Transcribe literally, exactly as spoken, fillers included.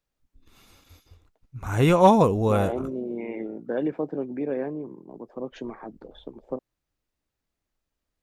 ما هي اه و... مع اني بقالي فترة كبيرة يعني ما بتفرجش مع حد اصلا، بتفرج